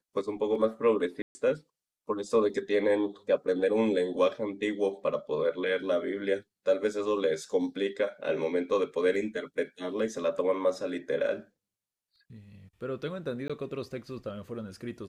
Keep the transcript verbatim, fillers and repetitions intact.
pues un poco más progresistas, por eso de que tienen que aprender un lenguaje antiguo para poder leer la Biblia. Tal vez eso les complica al momento de poder interpretarla y se la toman más a literal. Sí, pero tengo entendido que otros textos también fueron escritos